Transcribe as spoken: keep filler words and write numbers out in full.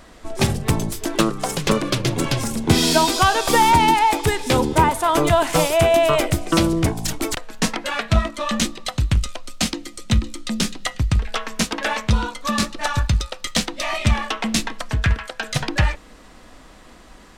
Don't go to bed with no price on your head.